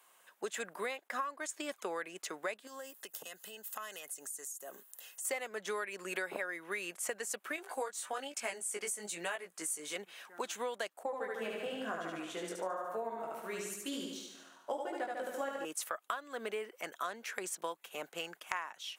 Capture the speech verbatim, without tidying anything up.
which would grant Congress the authority to regulate the campaign financing system. Senate Majority Leader Harry Reid said the Supreme Court's twenty ten Citizens United decision, which ruled that corporate campaign contributions are a form of free speech, opened up the floodgates for unlimited and untraceable campaign cash.